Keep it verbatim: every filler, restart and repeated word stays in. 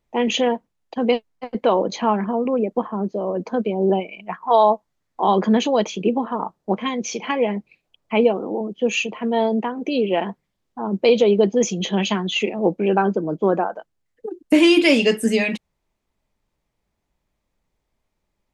但是特别陡峭，然后路也不好走，特别累。然后哦，可能是我体力不好，我看其他人还有就是他们当地人，嗯、背着一个自行车上去，我不知道怎么做到的。背着一个自行车。